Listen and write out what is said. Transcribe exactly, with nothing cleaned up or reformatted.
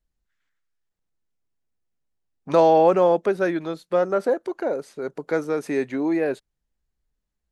No, no, pues hay unos van las épocas, épocas así de lluvias.